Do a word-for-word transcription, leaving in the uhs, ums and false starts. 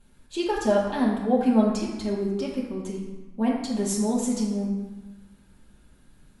She got up and, walking on tiptoe with difficulty, went to the small sitting room.